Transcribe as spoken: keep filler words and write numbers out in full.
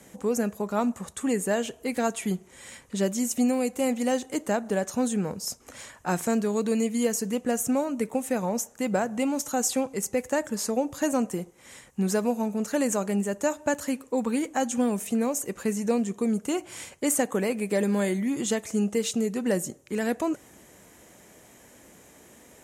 propose un programme pour tous les âges et gratuit. Jadis, Vinon était un village étape de la transhumance. Afin de redonner vie à ce déplacement, des conférences, débats, démonstrations et spectacles seront présentés. Nous avons rencontré les organisateurs Patrick Aubry, adjoint aux finances et président du comité, et sa collègue également élue, Jacqueline Téchenet de Blazy. Ils répondent